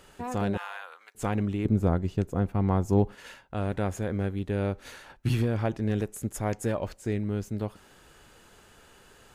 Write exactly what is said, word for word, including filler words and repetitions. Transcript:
ja, seine, genau. mit seinem Leben, sage ich jetzt einfach mal so, äh, dass er immer wieder, wie wir halt in der letzten Zeit sehr oft sehen müssen, doch